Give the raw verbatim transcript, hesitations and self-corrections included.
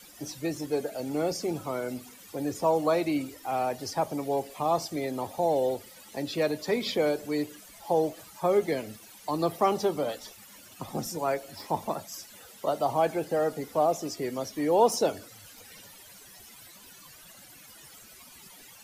Just visited a nursing home when this old lady uh, just happened to walk past me in the hall, and she had a T-shirt with Hulk Hogan on the front of it. I was like, what? Like the hydrotherapy classes here must be awesome.